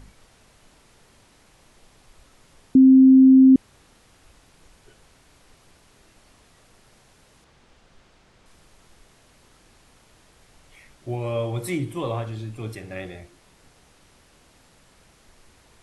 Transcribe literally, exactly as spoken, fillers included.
我我自己做的话，就是做简单一点。